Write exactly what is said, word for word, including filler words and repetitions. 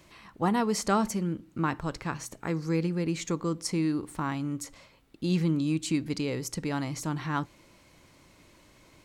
When I was starting my podcast, I really, really struggled to find even YouTube videos, to be honest, on how